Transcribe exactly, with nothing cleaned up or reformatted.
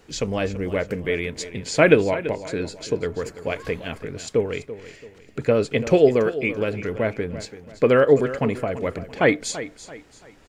some legendary weapon variants inside of the lockboxes, so they're worth collecting after the story. Because in total there are eight legendary weapons, but there are over twenty-five weapon types.